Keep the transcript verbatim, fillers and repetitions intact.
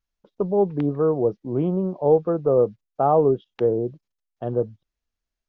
Constable Beaver was leaning over the balustrade and observed.